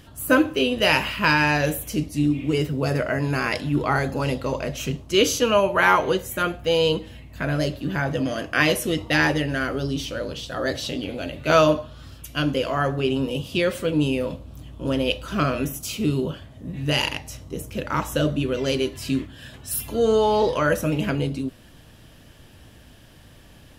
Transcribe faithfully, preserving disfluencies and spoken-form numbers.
Something that has to do with whether or not you are going to go a traditional route with something, kind of like you have them on ice with that. They're not really sure which direction you're going to go. Um, they are waiting to hear from you when it comes to that. This could also be related to school or something having to do